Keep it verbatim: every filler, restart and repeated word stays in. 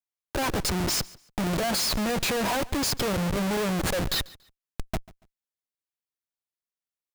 properties, and thus nurture healthy skin in the infant.